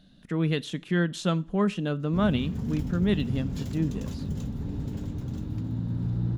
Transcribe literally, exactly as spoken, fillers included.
After we had secured some portion of the money, we permitted him to do this.